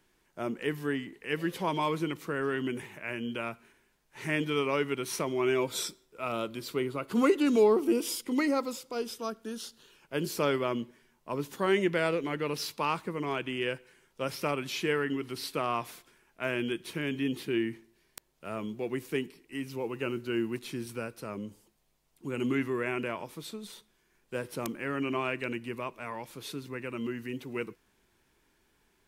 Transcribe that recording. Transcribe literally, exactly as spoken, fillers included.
Um, every every time I was in a prayer room and, and uh, handed it over to someone else uh, this week, it was like, can we do more of this? Can we have a space like this? And so um, I was praying about it, and I got a spark of an idea that I started sharing with the staff, and it turned into um, what we think is what we're going to do, which is that um, we're going to move around our offices, that um, Erin and I are going to give up our offices. We're going to move into where the